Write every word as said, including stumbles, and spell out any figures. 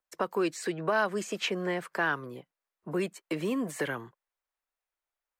Спокоить судьба, высеченная в камне. Быть Виндзором.